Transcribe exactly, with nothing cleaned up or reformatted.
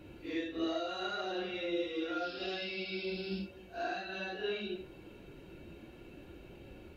طائرتين